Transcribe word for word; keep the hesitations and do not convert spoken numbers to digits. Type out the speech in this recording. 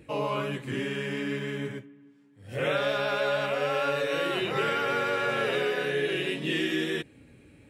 Ольки, гей, гей, ні.